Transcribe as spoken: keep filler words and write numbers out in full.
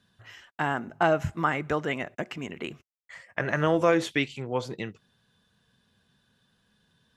um, of my building a, a community. And and although speaking wasn't in